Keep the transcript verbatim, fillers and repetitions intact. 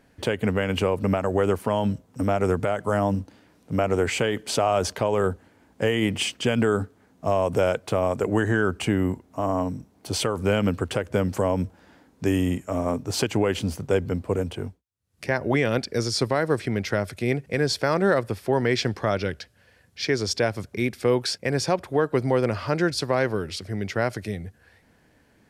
taken advantage of no matter where they're from, no matter their background, no matter their shape, size, color, age, gender, uh, that uh, that we're here to um, to serve them and protect them from the uh, the situations that they've been put into. Kat Weant is a survivor of human trafficking and is founder of the Formation Project. She has a staff of eight folks and has helped work with more than one hundred survivors of human trafficking.